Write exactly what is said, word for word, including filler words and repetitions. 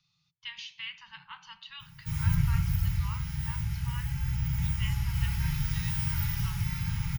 Der spätere Atatürk arbeitete dort erstmals, später im Süden Irans.